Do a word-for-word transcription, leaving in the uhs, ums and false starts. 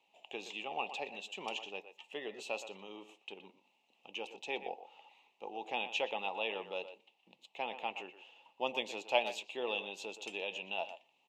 because you don't want to tighten this too much, because I figure this has to move to adjust the table. But we'll kind of check on that later, but it's kind of contra... One thing says tighten it securely, and it says to the edge and nut.